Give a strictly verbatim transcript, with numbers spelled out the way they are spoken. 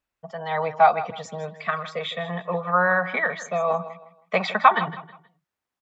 in there, we thought we could just move the conversation over here. So thanks for coming.